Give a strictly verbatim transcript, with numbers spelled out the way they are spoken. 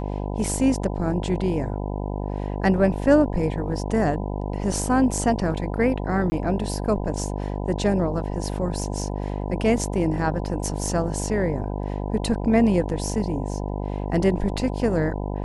he seized upon Judea. And when Philopator was dead, his son sent out a great army under Scopas, the general of his forces, against the inhabitants of Celesyria, who took many of their cities, and in particular